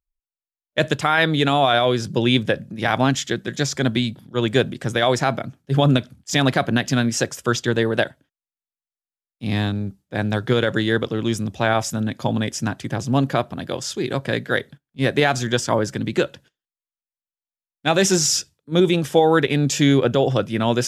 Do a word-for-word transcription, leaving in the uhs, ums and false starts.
At the time, you know, I always believed that the Avalanche, they're just going to be really good because they always have been. They won the Stanley Cup in nineteen ninety-six, the first year they were there. And then they're good every year, but they're losing the playoffs. And then it culminates in that two thousand one Cup. And I go, sweet, okay, great. Yeah, the Avs are just always going to be good. Now, this is moving forward into adulthood. You know, this